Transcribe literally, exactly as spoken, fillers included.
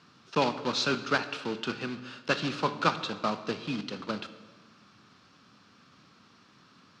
Thought was so dreadful to him that he forgot about the heat and went